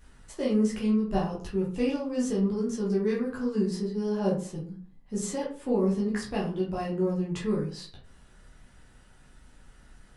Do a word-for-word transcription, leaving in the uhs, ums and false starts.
Things came about through a fatal resemblance of the river Calusa to the Hudson, as set forth and expounded by a northern tourist.